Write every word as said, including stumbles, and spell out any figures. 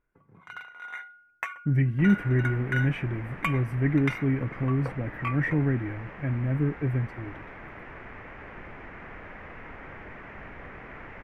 The Youth Radio initiative was vigorously opposed by commercial radio and never eventuated.